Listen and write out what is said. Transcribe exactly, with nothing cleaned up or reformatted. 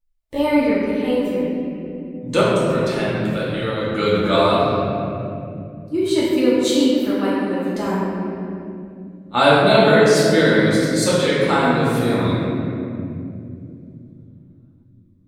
Bear your behavior. Don't pretend that you're a good god. You should feel cheap for what you have done. I've never experienced such a kind of feeling.